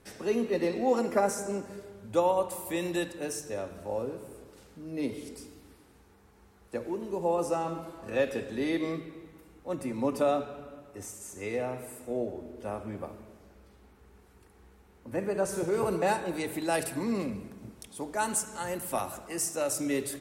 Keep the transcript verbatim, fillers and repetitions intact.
Bringt ihr den Uhrenkasten, dort findet es der Wolf nicht. Der Ungehorsam rettet Leben und die Mutter ist sehr froh darüber. Und wenn wir das so hören, merken wir vielleicht, hm, so ganz einfach ist das mit